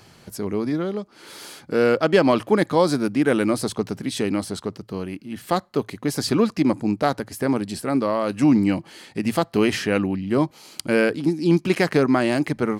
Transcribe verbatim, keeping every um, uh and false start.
Grazie, volevo dirvelo. Eh, abbiamo alcune cose da dire alle nostre ascoltatrici e ai nostri ascoltatori. Il fatto che questa sia l'ultima puntata che stiamo registrando a giugno e di fatto esce a luglio eh, implica che ormai anche per